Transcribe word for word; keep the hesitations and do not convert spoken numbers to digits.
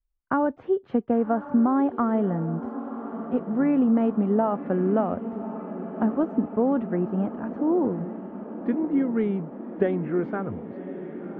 Our teacher gave us My Island. It really made me laugh a lot. I wasn't bored reading it at all. Didn't you read Dangerous Animals?